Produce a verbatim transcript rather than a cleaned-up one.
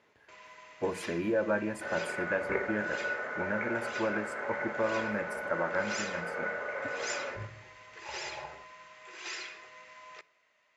Poseía varias parcelas de tierra, una de las cuales ocupaba una extravagante mansión.